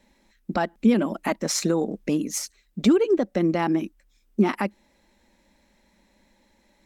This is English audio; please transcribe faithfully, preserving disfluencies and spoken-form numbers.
but, you know, at a slow pace. During the pandemic, yeah, I